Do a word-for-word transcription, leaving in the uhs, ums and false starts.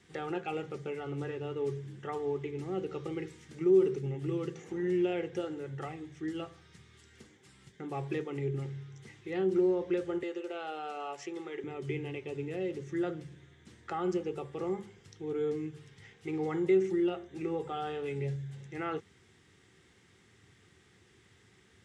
தேவைன்னா colour paper அந்த மாதிரி ஏதாவது ட்ராவை ஓட்டிக்கணும். அதுக்கப்புறமேட்டு க்ளூ எடுத்துக்கணும். க்ளூ எடுத்து ஃபுல்லாக எடுத்து அந்த ட்ராயிங் ஃபுல்லாக நம்ம அப்ளை பண்ணிடணும். ஏன் க்ளூ அப்ளை பண்ணிட்டு எதுக்கடா அசிங்கமாயிடுமே அப்படின்னு நினைக்காதீங்க. இது ஃபுல்லாக காஞ்சதுக்கப்புறம் ஒரு நீங்கள் ஒன் டே ஃபுல்லாக க்ளூவை காய வைங்க. ஏன்னா